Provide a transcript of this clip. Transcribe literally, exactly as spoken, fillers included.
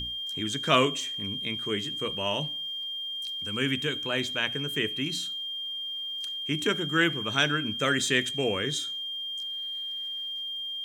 he was a coach in, in collegiate football. The movie took place back in the fifties. He took a group of one hundred thirty-six boys,